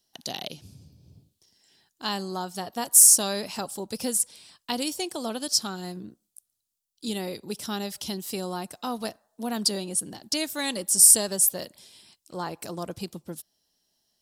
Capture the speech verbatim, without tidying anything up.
day. I love that. That's so helpful, because I do think a lot of the time, you know, we kind of can feel like, oh, what, what I'm doing isn't that different. It's a service that like a lot of people provide.